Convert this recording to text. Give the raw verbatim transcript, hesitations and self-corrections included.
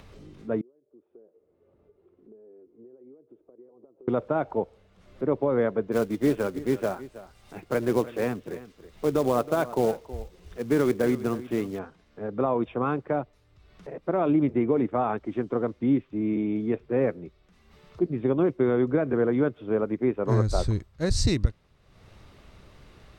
la Juventus, eh, nella Juventus parliamo tanto dell'attacco, però poi vai a vedere la difesa, la difesa eh, prende gol sempre. Poi dopo l'attacco è vero che David non segna, eh, Vlahovic manca, eh, però al limite i gol li fa anche i centrocampisti, gli esterni. Quindi secondo me il problema più grande per la Juventus è la difesa, non eh l'attacco. Sì. Eh sì, perché